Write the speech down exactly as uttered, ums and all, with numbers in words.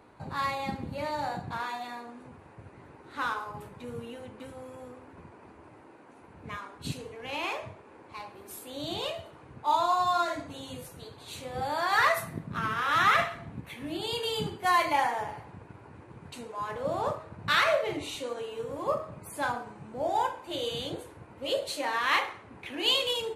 I am here, I am. How do you do? Now children, have you seen all these pictures are green in color? Tomorrow I will show you some more things which are green in